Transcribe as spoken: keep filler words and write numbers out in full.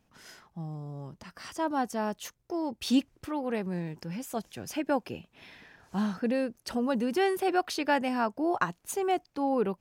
어, 딱 하자마자 축구 빅 프로그램을 또 했었죠. 새벽에. 아, 그리고 정말 늦은 새벽 시간에 하고 아침에 또 이렇게